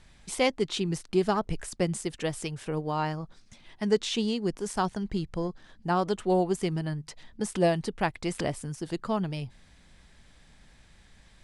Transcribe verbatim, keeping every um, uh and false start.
She said that she must give up expensive dressing for a while, and that she, with the southern people, now that war was imminent, must learn to practice lessons of economy.